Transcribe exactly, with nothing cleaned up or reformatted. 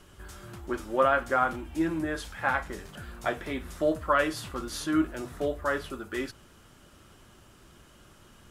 with what I've gotten in this package. I paid full price for the suit and full price for the base.